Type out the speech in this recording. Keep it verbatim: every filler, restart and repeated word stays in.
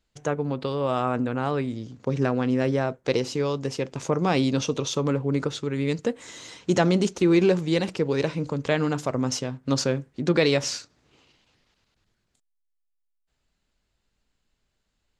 está como todo abandonado y pues la humanidad ya pereció de cierta forma y nosotros somos los únicos sobrevivientes. Y también distribuir los bienes que pudieras encontrar en una farmacia, no sé. ¿Y tú qué harías?